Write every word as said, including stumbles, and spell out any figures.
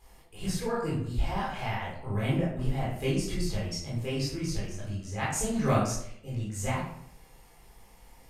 Historically, we have had random we've had phase two studies and phase three studies of the exact same drugs in the exact